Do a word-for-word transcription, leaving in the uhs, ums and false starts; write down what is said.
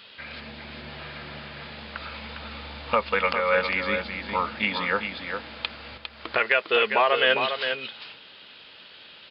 Hopefully it'll go as easy or easier. I've got the bottom end